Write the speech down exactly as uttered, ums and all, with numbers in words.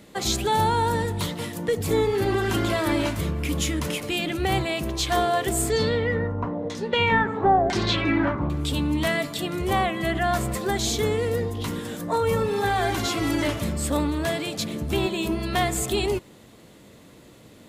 Başlar bütün bu hikaye küçük bir melek çağrısı. Beyazlar içinde kimler kimlerle rastlaşır. Oyunlar içinde sonlar hiç bilinmez ki.